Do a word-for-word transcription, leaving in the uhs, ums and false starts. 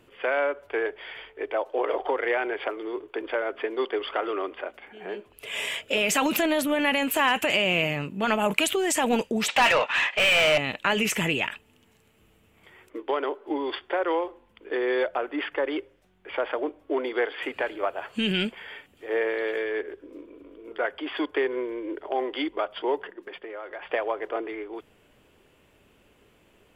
zat, eta orokorrean esan du, pentsaratzen dut euskaldun ontzat. Eh? Ezagutzen ez duenaren zat, eh, bueno, ba, aurkeztu dezagun Uztaro eh, aldizkaria. Bueno, Uztaro eh, aldizkari ezagun universitarioa da. Mm-hmm. eh, dakizuten ongi batzuok, beste gazteagoak eto handi gut,